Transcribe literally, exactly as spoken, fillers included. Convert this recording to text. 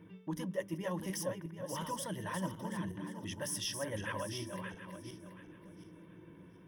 وتبدأ تبيع وتكسب، وهتوصل للعالم كله مش بس الشوية اللي حواليك.